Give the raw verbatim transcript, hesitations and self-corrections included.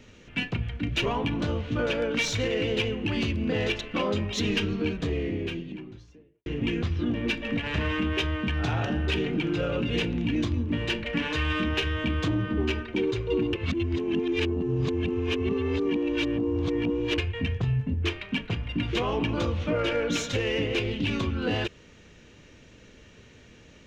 From the first day we met until the day you said we're through, I've been loving you. From the first day you left